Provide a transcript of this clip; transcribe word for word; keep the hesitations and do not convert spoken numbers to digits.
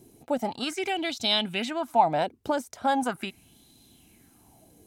with an easy-to-understand visual format plus tons of features.